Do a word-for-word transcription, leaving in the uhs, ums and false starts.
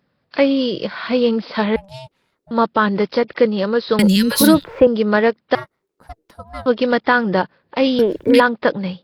ꯑꯩ ꯍꯌꯦꯡ ꯁꯍꯔꯒꯤ ꯃꯄꯥꯟꯗ ꯆꯠꯀꯅꯤ ꯑꯃꯁꯨꯡ ꯐꯨꯔꯨꯞꯁꯤꯡꯒꯤ ꯃꯔꯛꯇ ꯈꯨꯠ ꯊꯣꯛꯅꯕꯒꯤ ꯃꯇꯥꯡꯗ ꯑꯩ ꯂꯥꯡꯇꯛꯅꯩ꯫